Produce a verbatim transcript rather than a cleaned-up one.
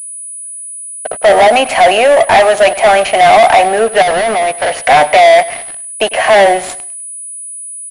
But let me tell you, I was like telling Chanel, I moved our room when we first got there because